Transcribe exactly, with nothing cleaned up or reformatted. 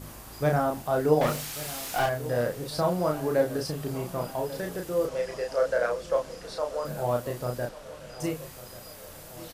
when I'm alone. And uh, if someone would have listened to me from outside the door, maybe they thought that I was talking to someone, or they thought that. See,